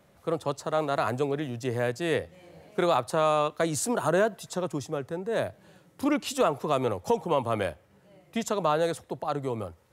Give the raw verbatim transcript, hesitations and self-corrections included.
그럼 저 차랑 나랑 안전거리를 유지해야지. 그리고 앞차가 있으면 알아야 뒷차가 조심할 텐데 불을 켜지 않고 가면 컴컴한 밤에 뒷차가 만약에 속도 빠르게 오면